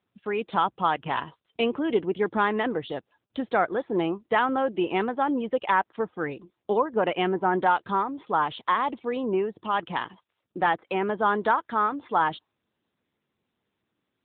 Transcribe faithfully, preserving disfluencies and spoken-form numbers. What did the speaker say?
free top podcasts included with your Prime membership. To start listening, download the Amazon Music app for free or go to amazon.com slash ad-free news podcasts. That's amazon.com slash